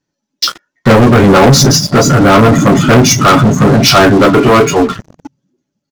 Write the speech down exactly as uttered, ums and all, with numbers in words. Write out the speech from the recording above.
Darüber hinaus ist das Erlernen von Fremdsprachen von entscheidender Bedeutung.